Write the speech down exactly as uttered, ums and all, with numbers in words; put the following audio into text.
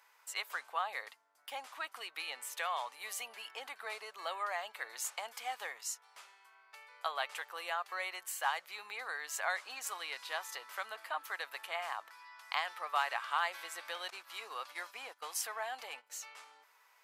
if required, can quickly be installed using the integrated lower anchors and tethers. Electrically operated side view mirrors are easily adjusted from the comfort of the cab and provide a high visibility view of your vehicle's surroundings.